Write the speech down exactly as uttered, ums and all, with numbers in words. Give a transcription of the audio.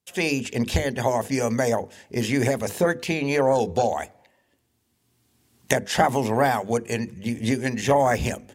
prestige in Kandahar if you're a male is you have a thirteen-year-old boy that travels around with, and you, you enjoy him.